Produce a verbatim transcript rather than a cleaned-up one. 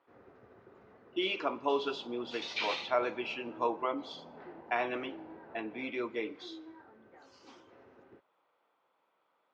He composes music for television programs, anime, and video games.